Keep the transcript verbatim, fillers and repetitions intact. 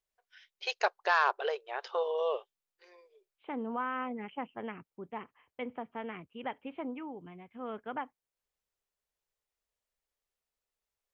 ที่กราบๆอะไรอย่างเงี้ยเธออืมฉันว่านะศาสนาพุทธอะเป็นศาสนาที่แบบที่ฉันอยู่มานะเธอก็แบบ